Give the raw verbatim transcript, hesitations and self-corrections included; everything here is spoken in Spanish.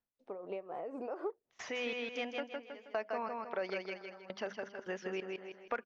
problemas, ¿no? Sí, siento que está como proyecto muchas cosas de su vida, porque